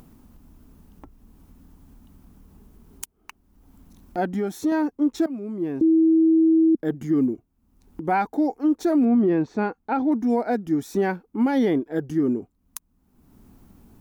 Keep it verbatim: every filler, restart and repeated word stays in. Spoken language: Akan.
Aduosia nkyɛmu mmiɛnsa aduonu. Baako nkyɛmu mmiɛnsa ahodoɔ aduosia ma yɛn aduonu.